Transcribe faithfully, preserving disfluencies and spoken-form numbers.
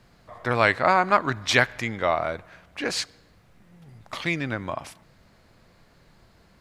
They're like, oh, I'm not rejecting God, I'm just cleaning him up.